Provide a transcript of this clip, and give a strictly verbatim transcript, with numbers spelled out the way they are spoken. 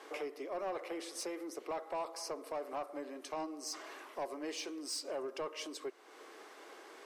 The unallocated savings, the black box, some five and a half million tonnes of emissions uh, reductions, which